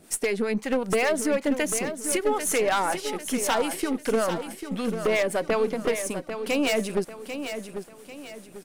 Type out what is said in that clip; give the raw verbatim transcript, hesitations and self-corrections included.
estejam entre o dez e o oitenta e cinco. Se você acha que sair filtrando dos dez até oitenta e cinco quem é divisor,